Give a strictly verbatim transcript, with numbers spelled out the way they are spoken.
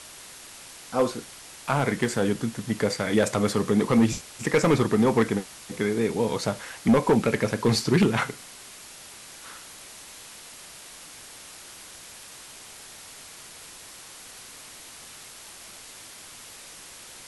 Ah, o sea, ah, riqueza, yo te entendí casa y hasta me sorprendió. Cuando dijiste casa me sorprendió porque me quedé de wow, o sea, no comprar casa, construirla.